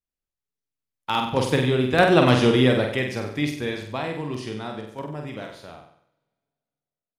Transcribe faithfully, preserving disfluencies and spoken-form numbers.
Amb posterioritat, la majoria d'aquests artistes va evolucionar de forma diversa.